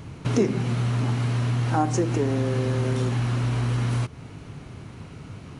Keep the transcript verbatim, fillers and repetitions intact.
电，它这个